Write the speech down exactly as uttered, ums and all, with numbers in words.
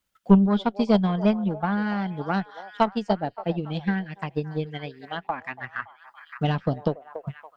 คุณโบ๊ทชอบที่จะนอนเล่นอยู่บ้านหรือว่าชอบที่จะแบบไปอยู่ในห้างอากาศเย็นๆอะไรอย่างนี้มากกว่ากันนะคะเวลาฝนตก